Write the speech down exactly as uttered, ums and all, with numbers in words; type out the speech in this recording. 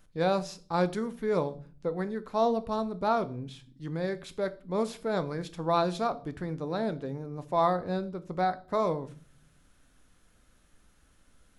Yes, I do feel that when you call upon the Bowdens, you may expect most families to rise up between the landing and the far end of the back cove.